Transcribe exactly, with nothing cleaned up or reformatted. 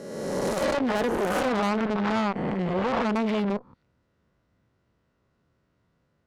வாங்கணும்னா நிறைய பணம் வேணும்.